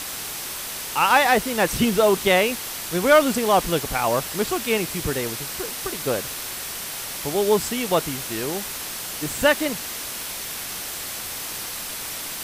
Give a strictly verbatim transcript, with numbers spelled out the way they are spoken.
I, I think that seems okay. I mean, we are losing a lot of political power. And we're still gaining two per day, which is pretty, pretty good. But we'll, we'll see what these do. The second